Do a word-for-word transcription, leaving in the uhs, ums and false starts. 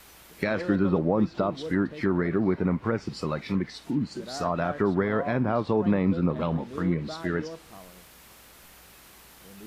Cashers is a one-stop spirit curator with an impressive selection of exclusive, sought-after, rare, and household names in the realm of premium spirits.